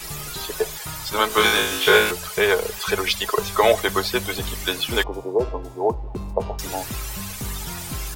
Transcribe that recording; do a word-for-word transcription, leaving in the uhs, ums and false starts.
Ça m'a posé des challenges très, euh, très logistiques, ouais. C'est comment on fait bosser deux équipes les unes à côté des autres dans un bureau qui n'est pas forcément